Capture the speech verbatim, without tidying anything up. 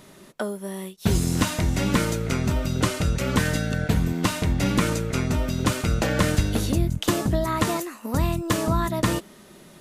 over you.